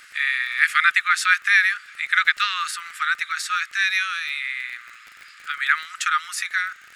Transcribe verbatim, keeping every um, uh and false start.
Eh, es fanático de Soda Stereo, y creo que todos somos fanáticos de Soda Stereo, y admiramos mucho la música